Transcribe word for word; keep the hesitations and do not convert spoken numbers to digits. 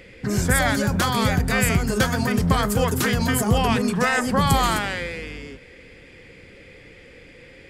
ten, nine, eight, seven, six, five, four, three, two, one, grand prize.